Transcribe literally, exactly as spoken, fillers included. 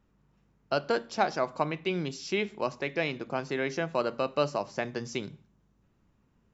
a third charge of committing mischief was taken into consideration for the purpose of sentencing